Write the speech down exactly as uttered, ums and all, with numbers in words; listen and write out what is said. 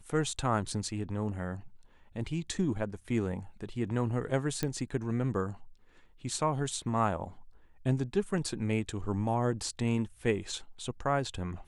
first time since he had known her, and he too had the feeling that he had known her ever since he could remember. He saw her smile, and the difference it made to her marred, stained face surprised him.